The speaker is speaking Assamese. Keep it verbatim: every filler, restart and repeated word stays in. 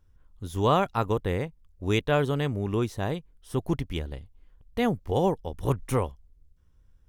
যোৱাৰ আগতে ৱেটাৰজনে মোলৈ চাই চকু টিপিয়ালে। তেওঁ বৰ অভদ্ৰ।